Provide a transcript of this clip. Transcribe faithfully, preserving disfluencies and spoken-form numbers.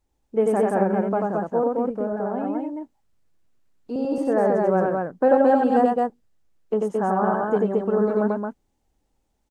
le sacaron el pasaporte y toda la vaina y se la llevaron. Pero mi amiga estaba, tenía un problema